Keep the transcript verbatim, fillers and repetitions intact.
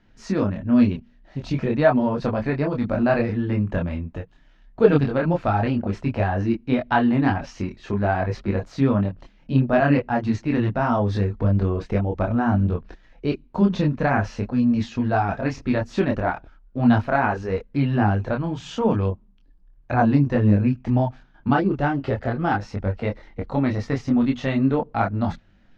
Noi ci crediamo, insomma, crediamo di parlare lentamente. Quello che dovremmo fare in questi casi è allenarsi sulla respirazione, imparare a gestire le pause quando stiamo parlando e concentrarsi quindi sulla respirazione tra una frase e l'altra. Non solo rallenta il ritmo, ma aiuta anche a calmarsi, perché è come se stessimo dicendo al nostro